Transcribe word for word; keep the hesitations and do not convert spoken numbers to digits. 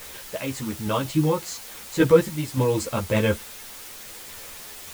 the Acer with ninety watts. So both of these models are better